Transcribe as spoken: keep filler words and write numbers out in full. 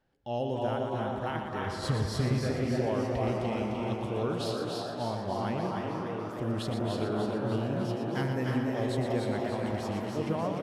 all of that in practice. So say that you are taking a course online through some other means, and then you also get an accounts receivable job.